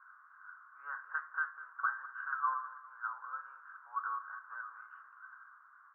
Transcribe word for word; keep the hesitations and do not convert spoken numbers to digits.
we have factored in financial loss in our earnings models and valuations.